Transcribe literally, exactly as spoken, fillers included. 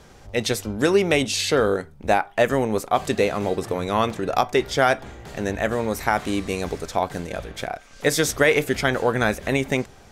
It just really made sure that everyone was up to date on what was going on through the update chat, and then everyone was happy being able to talk in the other chat. It's just great if you're trying to organize anything.